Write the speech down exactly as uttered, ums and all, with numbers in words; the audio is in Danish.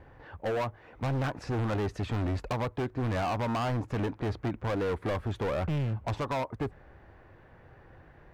over, hvor lang tid hun har læst til journalist, og hvor dygtig hun er, og hvor meget hendes talent bliver spildt på at lave fluff-historier. Mm. Og så går det